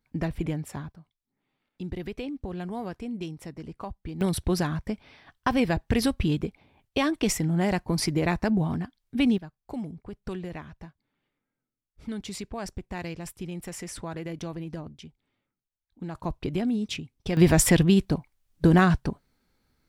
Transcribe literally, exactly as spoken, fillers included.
dal fidanzato. In breve tempo la nuova tendenza delle coppie non sposate aveva preso piede e anche se non era considerata buona, veniva comunque tollerata. Non ci si può aspettare l'astinenza sessuale dai giovani d'oggi. Una coppia di amici che aveva servito, donato,